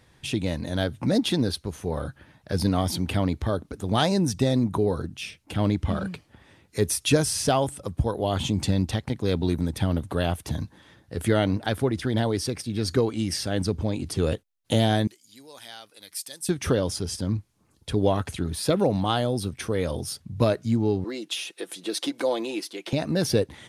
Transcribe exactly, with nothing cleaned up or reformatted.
Michigan, and I've mentioned this before as an awesome county park, but the Lion's Den Gorge County Park, mm. it's just south of Port Washington, technically I believe in the town of Grafton. If you're on I forty-three and Highway sixty, just go east, signs will point you to it. And you will have an extensive trail system to walk through, several miles of trails, but you will reach, if you just keep going east, you can't miss it,